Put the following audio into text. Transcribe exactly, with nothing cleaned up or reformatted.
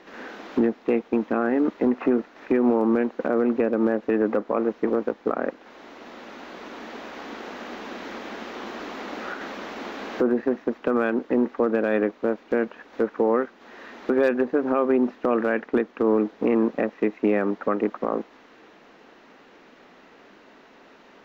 Just taking time. In few few moments I will get a message that the policy was applied. So this is system and info that I requested before. Okay, this is how we install right click tool in S C C M twenty twelve.